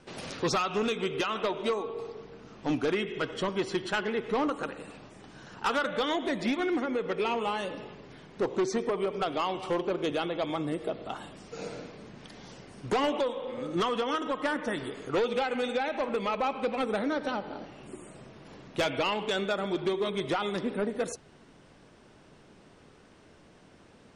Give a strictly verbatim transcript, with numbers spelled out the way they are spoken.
उस आधुनिक विज्ञान का उपयोग हम गरीब बच्चों की शिक्षा के लिए क्यों न करें? अगर गांव के जीवन में हमें बदलाव लाए तो किसी को भी अपना गांव छोड़कर के जाने का मन नहीं करता है। गांव को, नौजवान को क्या चाहिए? रोजगार मिल गया तो अपने माँ बाप के पास रहना चाहता है। क्या गांव के अंदर हम उद्योगों की जाल नहीं खड़ी कर सकते?